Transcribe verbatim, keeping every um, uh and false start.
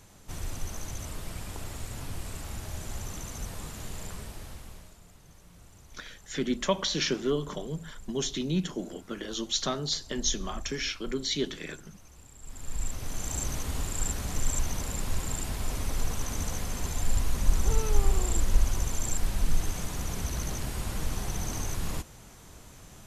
Für die toxische Wirkung muss die Nitrogruppe der Substanz enzymatisch reduziert werden.